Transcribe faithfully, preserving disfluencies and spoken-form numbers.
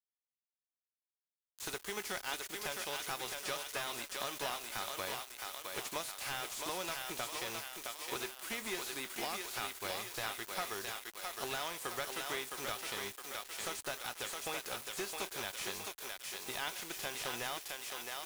So the premature active potential travels just down the unblocked pathway, which must have slow enough conduction for the previously blocked pathway to have recovered, allowing for retrograde conduction such that at the point of distal connection, the active potential now